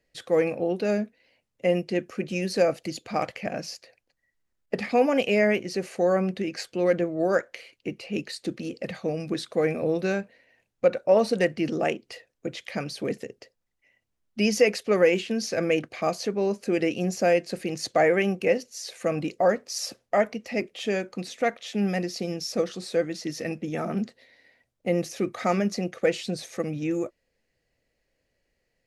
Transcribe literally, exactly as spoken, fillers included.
is growing older and the producer of this podcast. At Home on Air is a forum to explore the work it takes to be at home with growing older, but also the delight which comes with it. These explorations are made possible through the insights of inspiring guests from the arts, architecture, construction, medicine, social services, and beyond, and through comments and questions from you.